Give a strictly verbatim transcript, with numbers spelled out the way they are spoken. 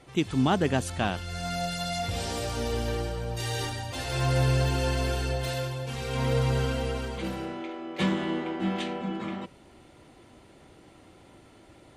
teto Madagasikara.